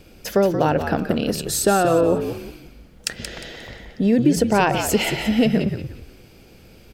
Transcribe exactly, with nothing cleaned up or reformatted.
for a for lot a of lot companies. companies. So, so you'd be surprised.